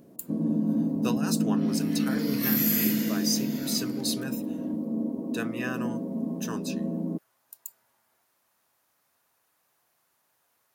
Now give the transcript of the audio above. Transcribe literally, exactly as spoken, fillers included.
The last one was entirely handmade by senior cymbalsmith Damiano Tronci.